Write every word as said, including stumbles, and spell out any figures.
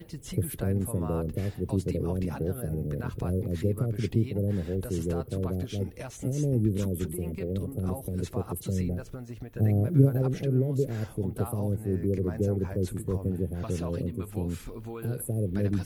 Ziegelsteinformat, aus dem auch die anderen benachbarten Gräber bestehen, dass es dazu praktisch erstens einen Bezug zu denen gibt und auch es war abzusehen, dass man sich mit der Denkmalbehörde abstimmen muss, um da auch eine gemeinsame zu bekommen, was ja auch in dem Bewurf wohl bei der